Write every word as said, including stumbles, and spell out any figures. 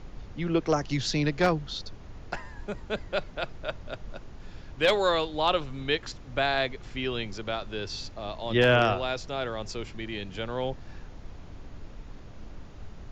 You look like you've seen a ghost. There were a lot of mixed bag feelings about this uh, on yeah. Twitter last night or on social media in general.